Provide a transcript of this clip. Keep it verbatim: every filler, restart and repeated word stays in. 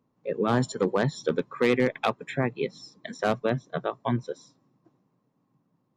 It lies to the west of the crater Alpetragius and southwest of Alphonsus.